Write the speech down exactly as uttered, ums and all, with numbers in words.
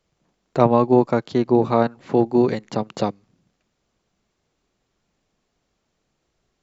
Tamago Kake Gohan Fugu and Cham Cham